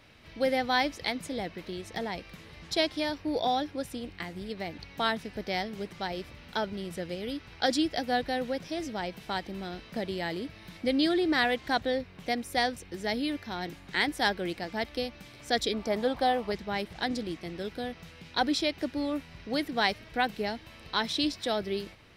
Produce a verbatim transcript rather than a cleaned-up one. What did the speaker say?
with their wives and celebrities alike. Check here who all were seen at the event. Parthiv Patel with wife Avni Zaveri, Ajit Agarkar with his wife Fatima Ghadiali, the newly married couple themselves Zahir Khan and Sagarika Ghatke, Sachin Tendulkar with wife Anjali Tendulkar, Abhishek Kapoor with wife Pragya, Ashish Chaudhary